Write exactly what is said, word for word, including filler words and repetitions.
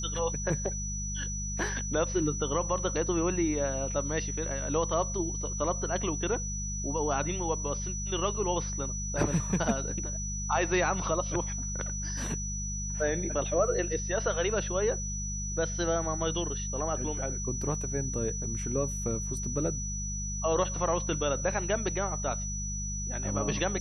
الاستغراب. نفس الاستغراب برضه لقيته بيقول لي آه، طب ماشي فين اللي هو طلبت طلبت الاكل وكده، وب- وقاعدين باصين للراجل وهو باصص لنا، فاهم اللي هو انت عايز ايه يا عم، خلاص روح. فاهمني؟ فالحوار ال- السياسه غريبه شويه، بس ما, ما ما يضرش طالما اكلهم انت حلو. كنت رحت فين طيب؟ مش اللي هو في في وسط البلد؟ اه رحت فرع وسط البلد، ده كان جنب الجامعه بتاعتي، يعني ما- مش اه. جنب